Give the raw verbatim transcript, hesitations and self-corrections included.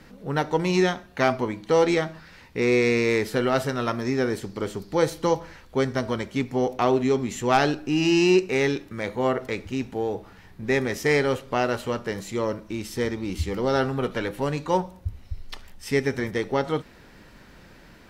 Una comida, Campo Victoria, eh, se lo hacen a la medida de su presupuesto, cuentan con equipo audiovisual y el mejor equipo de meseros para su atención y servicio. Le voy a dar el número telefónico, siete treinta y cuatro